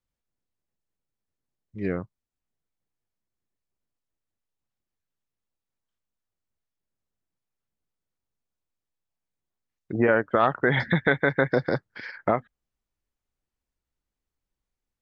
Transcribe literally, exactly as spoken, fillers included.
Yeah. Yeah, exactly. That's